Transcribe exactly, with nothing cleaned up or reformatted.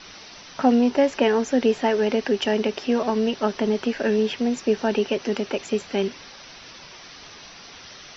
commuters can also decide whether to join the queue or make alternative arrangements before they get to the taxi stand